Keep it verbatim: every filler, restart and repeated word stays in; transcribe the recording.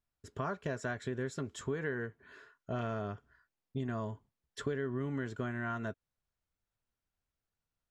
this podcast, actually, there's some Twitter, uh, you know, Twitter rumors going around that